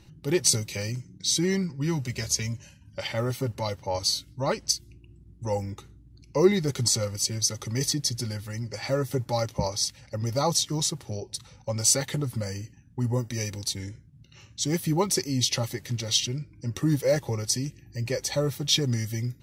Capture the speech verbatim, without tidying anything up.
But it's okay, soon we will be getting a Hereford bypass, right? Wrong. Only the Conservatives are committed to delivering the Hereford bypass, and without your support, on the second of May, we won't be able to. So if you want to ease traffic congestion, improve air quality, and get Herefordshire moving,